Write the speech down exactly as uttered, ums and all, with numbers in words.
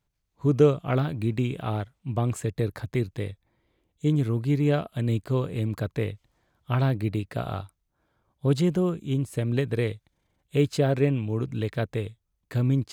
ᱦᱩᱫᱟᱹ ᱟᱲᱟᱜ ᱜᱤᱰᱤ ᱟᱨ ᱵᱟᱝ ᱥᱮᱴᱮᱨ ᱠᱷᱟᱹᱛᱤᱨᱛᱮ ᱤᱧ ᱨᱩᱜᱤ ᱨᱮᱭᱟᱜ ᱟᱹᱱᱟᱹᱭᱠᱟᱹᱣ ᱮᱢ ᱠᱟᱛᱮ ᱟᱲᱟᱜ ᱜᱤᱰᱤ ᱠᱟᱜᱼᱟ ᱚᱡᱮᱫᱚ ᱤᱧ ᱥᱮᱢᱞᱮᱫ ᱨᱮ ᱮᱭᱤᱪ ᱟᱨ ᱨᱮᱱ ᱢᱩᱲᱩᱫ ᱞᱮᱠᱟᱛᱮ ᱠᱟᱹᱢᱤᱧ